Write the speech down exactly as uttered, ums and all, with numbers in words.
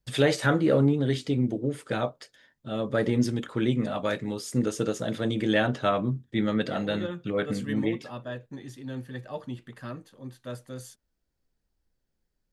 Vielleicht haben die auch nie einen richtigen Beruf gehabt, äh, bei dem sie mit Kollegen arbeiten mussten, dass sie das einfach nie gelernt haben, wie man mit Ja, anderen oder das Leuten umgeht. Remote-Arbeiten ist ihnen vielleicht auch nicht bekannt und dass das